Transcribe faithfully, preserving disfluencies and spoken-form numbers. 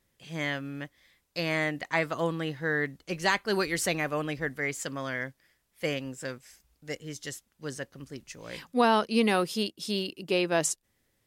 him, and I've only heard exactly what you're saying. I've only heard very similar things of that he's just was a complete joy. Well, you know, he he gave us